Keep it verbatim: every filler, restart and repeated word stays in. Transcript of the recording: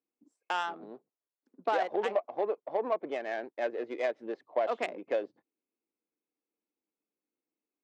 Um, mm-hmm. But yeah, hold, I, them up, hold, hold them up again, Anne, as, as you answer this question, okay. because